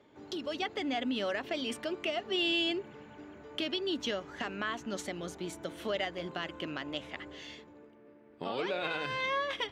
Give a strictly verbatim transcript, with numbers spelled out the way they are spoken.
Y voy a tener mi hora feliz con Kevin. Kevin y yo jamás nos hemos visto fuera del bar que maneja. ¡Hola! ¡Hola!